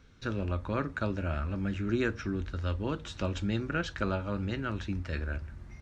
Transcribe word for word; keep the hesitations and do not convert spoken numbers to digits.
De l'acord caldrà la majoria absoluta de vots dels membres que legalment els integren.